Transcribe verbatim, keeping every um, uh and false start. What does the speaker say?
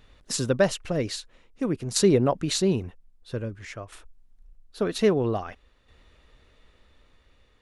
"This is the best place. Here we can see and not be seen," said Ergushov. "So it's here we'll lie."